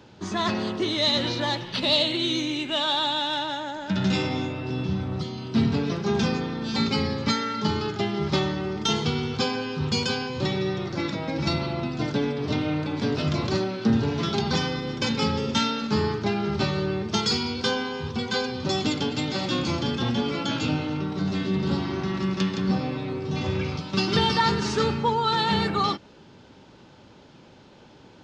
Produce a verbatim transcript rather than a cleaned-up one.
Tierra querida.